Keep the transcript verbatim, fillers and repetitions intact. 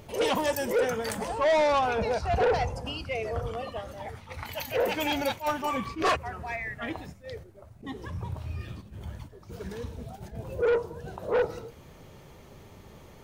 That T J when we went down there. I couldn't even afford to go to cheap. Hardwired. I hate to say it, but that's